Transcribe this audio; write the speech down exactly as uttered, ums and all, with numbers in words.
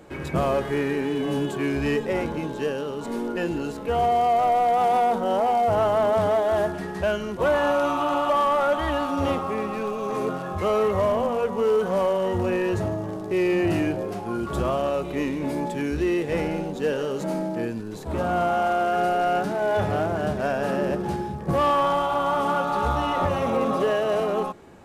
Talking to the angels in the sky, and when the Lord is near you, the Lord will always hear you. Talking to the angels in the sky. Talk to the angels.